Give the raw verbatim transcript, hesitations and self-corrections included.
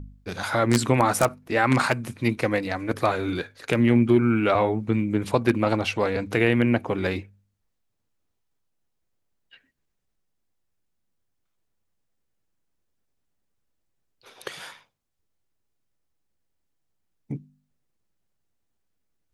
خميس جمعة سبت يا عم، حد اتنين كمان يا عم، نطلع ال- الكام يوم دول، او بن- بنفضي دماغنا شوية. انت جاي منك ولا ايه؟